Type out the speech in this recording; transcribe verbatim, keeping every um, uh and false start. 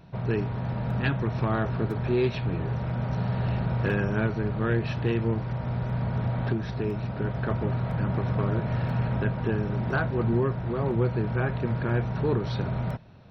the amplifier for the pH meter. It has a very stable two-stage direct coupled amplifier that uh, that would work well with a vacuum guide photocell.